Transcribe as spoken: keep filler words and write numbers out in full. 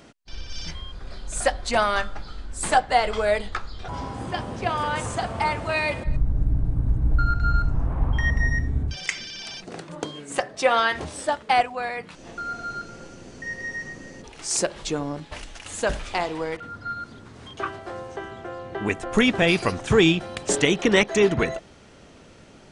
Sup, John? Sup, Edward? Sup, John? Sup, Edward? Sup, John? Sup, Edward? Sup, John? Sup, Edward? With prepay from three, stay connected with